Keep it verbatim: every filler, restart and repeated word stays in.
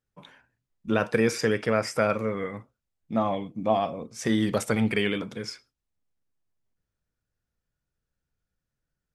La tres se ve que va a estar. No, no, sí, va a estar increíble la tres.